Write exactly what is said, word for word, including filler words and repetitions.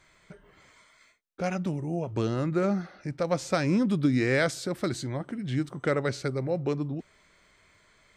O cara adorou a banda, ele tava saindo do Yes, eu falei assim, não acredito que o cara vai sair da maior banda do